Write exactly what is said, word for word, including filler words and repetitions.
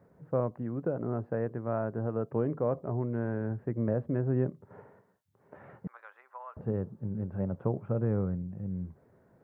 for at blive uddannet, og sagde, at det, var, det havde været drøngodt, og hun øh, fik en masse med sig hjem. Man kan jo se i forhold til en, en træner to, så er det jo en, en,